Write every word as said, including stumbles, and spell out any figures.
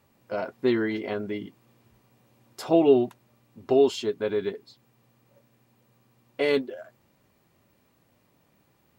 uh, theory and the total bullshit that it is. And